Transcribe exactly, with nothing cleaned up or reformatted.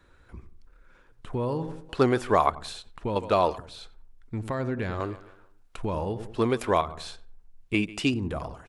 twelve Plymouth Rocks, twelve dollars. And farther down, twelve Plymouth Rocks, eighteen dollars.